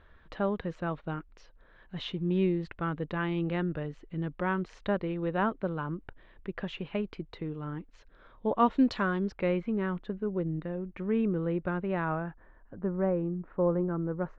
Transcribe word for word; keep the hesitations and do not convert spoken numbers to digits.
told herself that, as she mused by the dying embers in a brown study without the lamp because she hated two lights, or oftentimes gazing out of the window dreamily by the hour at the rain falling on the rusty